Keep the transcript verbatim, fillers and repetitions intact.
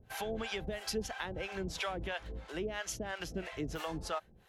Former Juventus and England striker Leanne Sanderson is alongside.